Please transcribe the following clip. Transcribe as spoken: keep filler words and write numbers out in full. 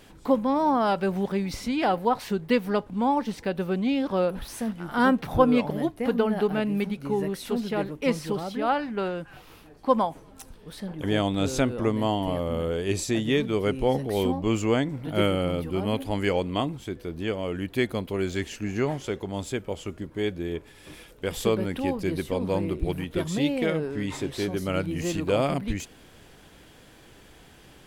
Comment avez-vous réussi à avoir ce développement jusqu'à devenir euh, un premier groupe interne, dans le domaine médico-social et social euh, Comment Eh bien, on a simplement euh, essayé de répondre aux besoins euh, de notre environnement, c'est-à-dire lutter contre les exclusions. Ça a commencé par s'occuper des personnes qui étaient dépendantes de produits toxiques, puis c'était des malades du sida, puis